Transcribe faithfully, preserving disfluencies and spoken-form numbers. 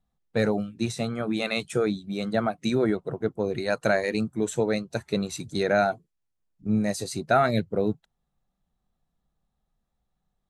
pero un diseño bien hecho y bien llamativo, yo creo que podría traer incluso ventas que ni siquiera necesitaban el producto.